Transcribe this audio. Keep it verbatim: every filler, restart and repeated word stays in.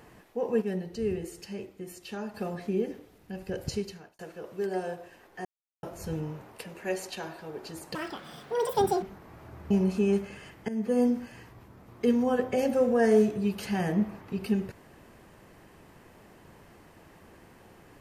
What we're going to do is take this charcoal here. I've got two types. I've got willow and I've got some compressed charcoal, which is in here. And then in whatever way you can, you can